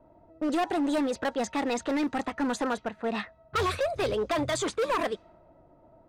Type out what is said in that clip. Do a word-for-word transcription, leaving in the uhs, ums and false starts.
Yo aprendí en mis propias carnes que no importa cómo somos por fuera. A la gente le encanta su estilo radical.